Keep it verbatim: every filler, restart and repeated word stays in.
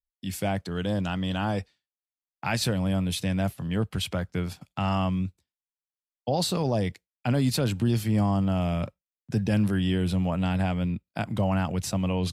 you factor it in. I mean, I I certainly understand that from your perspective. Um, also, like, I know you touched briefly on uh, the Denver years and whatnot, having going out with some of those